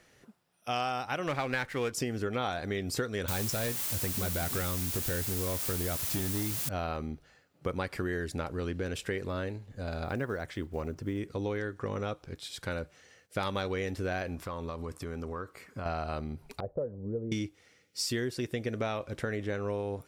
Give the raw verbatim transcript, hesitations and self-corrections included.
Uh, I don't know how natural it seems or not. I mean, certainly in hindsight, I think my background prepares me well for the opportunity. Um, but my career has not really been a straight line. Uh, I never actually wanted to be a lawyer growing up. It's just kind of found my way into that and fell in love with doing the work. Um, I started really seriously thinking about attorney general